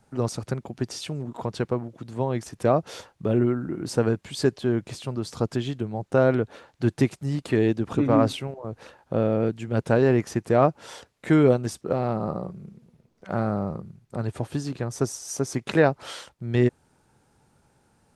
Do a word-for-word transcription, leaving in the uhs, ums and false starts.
dans certaines compétitions où quand il y a pas beaucoup de vent et cetera, bah, le le ça va plus être, heu, question de stratégie, de mental, de technique et de Mmh mh. préparation, heu heu, du matériel et cetera, qu'un esp un un un effort physique, hein. Ça ça c'est clair, mais